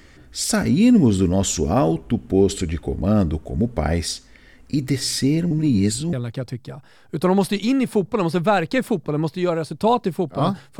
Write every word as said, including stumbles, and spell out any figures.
sairmos do nosso alto posto de comando como pais e descermos i Jesu. Kan jag tycka. Utan de måste in i fotbollen, de måste verka i fotbollen, de måste göra resultat i fotbollen. Ja.